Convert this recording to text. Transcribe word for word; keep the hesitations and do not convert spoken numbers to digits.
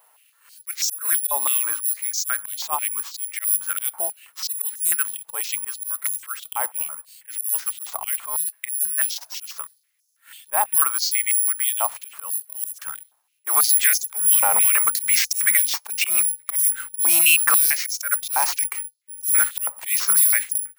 but certainly well known as working side by side with Steve Jobs at Apple, single-handedly placing his mark on the first iPod, as well as the first iPhone and the Nest system. That part of the C V would be enough to fill a lifetime. It wasn't just a one-on-one, but could be Steve against the team, going, we need glass instead of plastic, on the front face of the iPhone.